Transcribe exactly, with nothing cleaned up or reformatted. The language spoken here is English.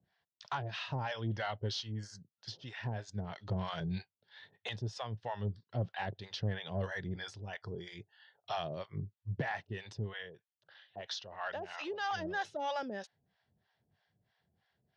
I highly doubt that she's she has not gone into some form of of acting training already and is likely, um, back into it extra hard That's now, you know, you and know? that's all I'm ask